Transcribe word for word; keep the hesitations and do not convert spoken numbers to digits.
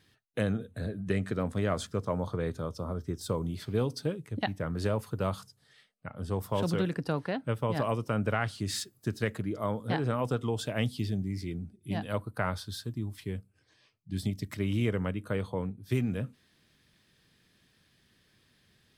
En uh, denken dan van ja, als ik dat allemaal geweten had, dan had ik dit zo niet gewild. Hè? Ik heb ja. niet aan mezelf gedacht. Nou, en zo valt zo bedoel er, ik het ook, hè? Er valt ja. er altijd aan draadjes te trekken. Die al, ja. hè, er zijn altijd losse eindjes in die zin. In ja. elke casus. Hè, die hoef je dus niet te creëren, maar die kan je gewoon vinden.